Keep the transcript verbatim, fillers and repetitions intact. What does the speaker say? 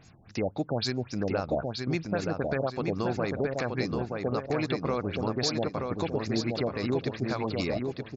Ψηφιακού καζίνο στην Ελλάδα. Μην ψάχνετε πέρα από το Nova iBet Casino, τον απόλυτο προορισμό για συναρπαστικό παιχνίδι και ατελείωτη ψυχαγωγία.